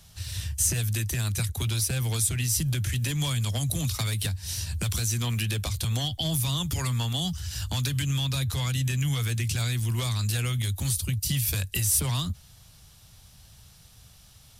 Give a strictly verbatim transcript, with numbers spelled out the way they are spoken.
C F D T Interco de Sèvres sollicite depuis des mois une rencontre avec la présidente du département. En vain pour le moment. En début de mandat, Coralie Desnoux avait déclaré vouloir un dialogue constructif et serein.